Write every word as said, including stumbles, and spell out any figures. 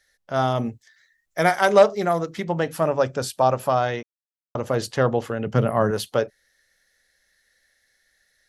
Um, and I, I love, you know, that people make fun of like the Spotify, Spotify is terrible for independent artists, but